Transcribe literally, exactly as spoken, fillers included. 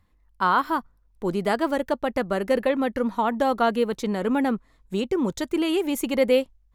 ஆஹா! புதிதாக வறுக்கப்பட்ட பர்கர்கள் மற்றும் hot dog ஆகியவற்றின் நறுமணம் வீட்டு முற்றத்திலேயே வீசுகிறதே